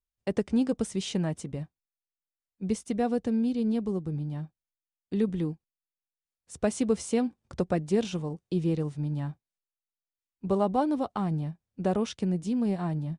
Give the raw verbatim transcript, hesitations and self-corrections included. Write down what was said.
Эта книга посвящена тебе. Без тебя в этом мире не было бы меня. Люблю. Спасибо всем, кто поддерживал и верил в меня. Балабанова Аня, Дорожкины Дима и Аня,